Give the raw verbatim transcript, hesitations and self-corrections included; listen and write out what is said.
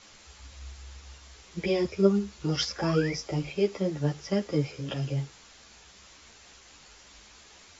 Биатлон, мужская эстафета, двадцатое февраля.